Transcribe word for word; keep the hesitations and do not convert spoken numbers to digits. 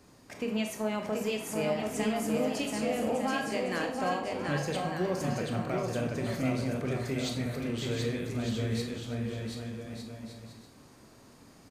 aktywnie swoją pozycję. Chcemy zwrócić uwagę na to. My jesteśmy głosem tak naprawdę tych więźniów politycznych, którzy znajdują się